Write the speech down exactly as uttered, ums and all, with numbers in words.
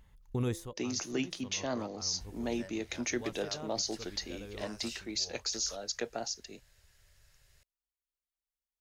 These leaky channels may be a contributor to muscle fatigue and decreased exercise capacity.